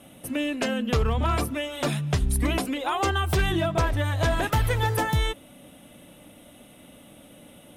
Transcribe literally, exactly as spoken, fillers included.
Me, then you romance me, squeeze me, I wanna feel your body.